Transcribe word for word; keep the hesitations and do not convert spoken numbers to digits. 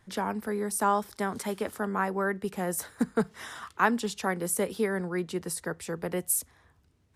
John for yourself. Don't take it from my word, because I'm just trying to sit here and read you the scripture, but it's